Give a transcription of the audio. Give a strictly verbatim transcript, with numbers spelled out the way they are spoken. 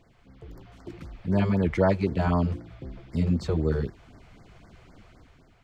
And then I'm going to drag it down into where